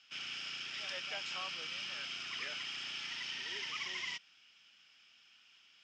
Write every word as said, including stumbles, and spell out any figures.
Yeah, that duck's hobbling in there. Yeah. It is a big